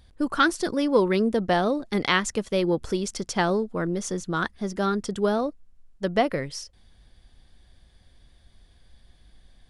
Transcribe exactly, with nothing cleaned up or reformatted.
who constantly will ring the bell and ask if they will please to tell where Missus Mott has gone to dwell? The beggars.